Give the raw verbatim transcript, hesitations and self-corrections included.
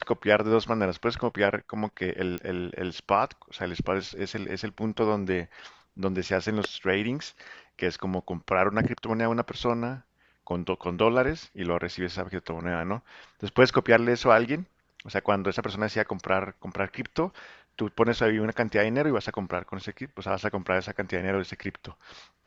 copiar de dos maneras. Puedes copiar como que el, el, el spot, o sea, el spot es, es el, es el punto donde, donde se hacen los tradings, que es como comprar una criptomoneda a una persona con, do- con dólares y luego recibes esa criptomoneda, ¿no? Entonces puedes copiarle eso a alguien, o sea, cuando esa persona decía comprar, comprar cripto, tú pones ahí una cantidad de dinero y vas a comprar con ese cripto, o sea, vas a comprar esa cantidad de dinero de ese cripto.